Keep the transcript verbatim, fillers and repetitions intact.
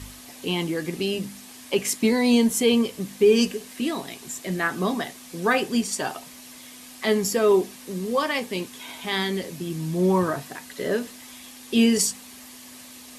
and you're going to be experiencing big feelings in that moment, rightly so. And so what I think can be more effective is